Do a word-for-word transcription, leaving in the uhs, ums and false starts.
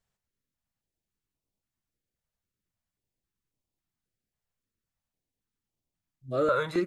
Valla öncelikle